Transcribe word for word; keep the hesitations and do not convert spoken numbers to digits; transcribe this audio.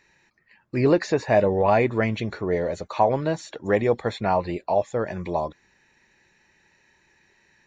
Leelix has had a wide-ranging career as a columnist, radio personality, author and blogger.